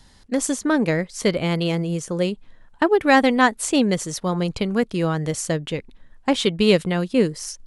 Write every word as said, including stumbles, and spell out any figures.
"Missus Munger," said Annie uneasily, "I would rather not see Missus Wilmington with you on this subject. I should be of no use."